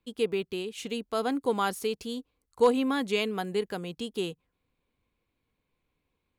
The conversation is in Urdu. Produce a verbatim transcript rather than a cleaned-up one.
کے بیٹے شری پون کمار سیٹھی کوہیما جین مندر کمیٹی کے